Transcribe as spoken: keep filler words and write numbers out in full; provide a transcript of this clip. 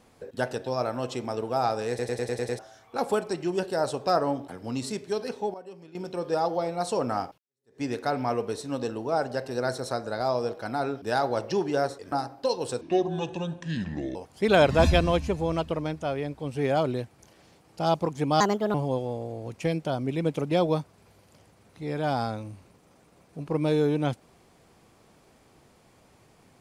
ya que toda la noche y madrugada de ese, las fuertes lluvias que azotaron al municipio dejó varios milímetros de agua en la zona. Se pide calma a los vecinos del lugar, ya que gracias al dragado del canal de aguas lluvias, todo se torna tranquilo. Sí, la verdad que anoche fue una tormenta bien considerable. Estaba aproximadamente unos ochenta milímetros de agua, que eran un promedio de unas